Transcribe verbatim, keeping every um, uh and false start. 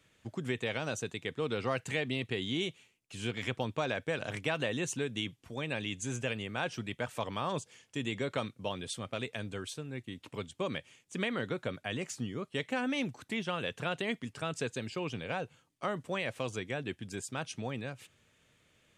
beaucoup de vétérans dans cette équipe-là, de joueurs très bien payés, qui ne répondent pas à l'appel. Regarde la liste là, des points dans les dix derniers matchs ou des performances. Tu sais, des gars comme, bon, on a souvent parlé Anderson là, qui ne produit pas, mais tu sais, même un gars comme Alex Newhook, qui a quand même coûté genre le trente et un puis le trente-septième show au général. Un point à force égale depuis dix matchs, moins neuf.